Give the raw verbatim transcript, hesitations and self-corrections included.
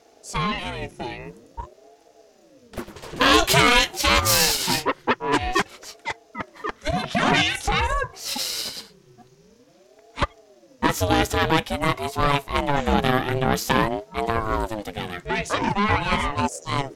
Say anything. I can't touch! You can't touch! That's the last time I kidnapped his wife and their daughter and their son and I ruled them together. I said that was this time.